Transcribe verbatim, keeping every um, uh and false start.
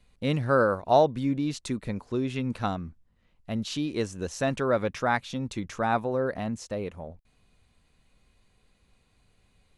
In her all beauties to conclusion come, and she is the center of attraction to traveler and stay-at-home.